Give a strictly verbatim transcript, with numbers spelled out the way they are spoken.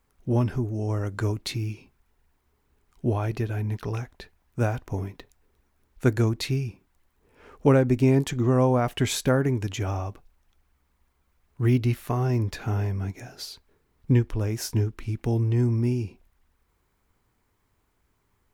one who wore a goatee. Why did I neglect that point? The goatee, what I began to grow after starting the job. Redefine time, I guess. New place, new people, new me.